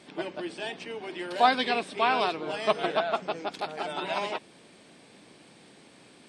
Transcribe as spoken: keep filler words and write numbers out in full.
We'll present you with your finally got a smile out of it.